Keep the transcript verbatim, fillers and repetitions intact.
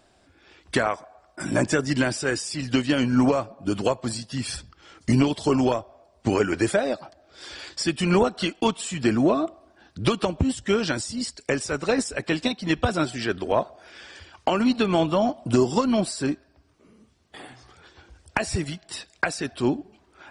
Car l'interdit de l'inceste, s'il devient une loi de droit positif, une autre loi pourrait le défaire. C'est une loi qui est au-dessus des lois, d'autant plus que, j'insiste, elle s'adresse à quelqu'un qui n'est pas un sujet de droit, en lui demandant de renoncer assez vite, assez tôt,